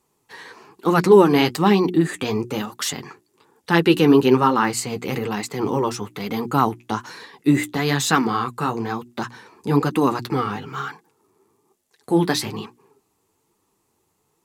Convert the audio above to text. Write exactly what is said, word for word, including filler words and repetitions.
ovat luoneet vain yhden teoksen, tai pikemminkin valaisseet erilaisten olosuhteiden kautta yhtä ja samaa kauneutta, jonka tuovat maailmaan. Kultaseni.